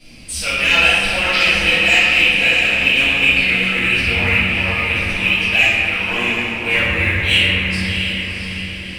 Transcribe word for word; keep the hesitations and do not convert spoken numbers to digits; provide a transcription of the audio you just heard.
So now that torch has been back, means that we don't need to go through this door anymore because it leads back to the room where we're in.